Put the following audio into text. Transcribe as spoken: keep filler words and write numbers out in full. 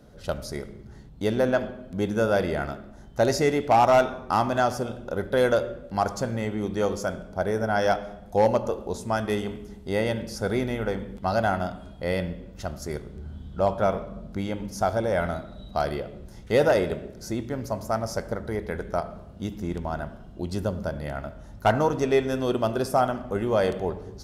Shamseer L L M ബിരുദധാരിയാണ്. Thalassery Paral ആമിനാസിൽ retired merchant navy ഉദ്യോഗസ്ഥൻ പരേതനായ Komath ഉസ്മാൻ്റെയും A N സെറീനയുടെയും മകനാണ് A N Shamseer. Doctor P M സഹലയാണ് ഭാര്യ. ഏതായാലും സി പി എം സംസ്ഥാന സെക്രട്ടേറിയറ്റ് എടുത്ത ഈ തീരുമാനം ഉചിതം തന്നെയാണ്. കണ്ണൂർ ജില്ലയിൽ നിന്ന് ഒരു മന്ത്രിസ്ഥാനം ഒഴിവായപ്പോൾ